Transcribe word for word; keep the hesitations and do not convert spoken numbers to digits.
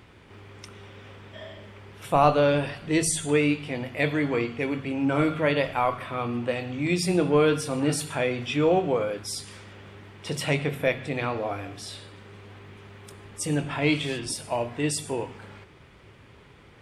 Father, this week and every week, there would be no greater outcome than using the words on this page, your words, to take effect in our lives. It's in the pages of this book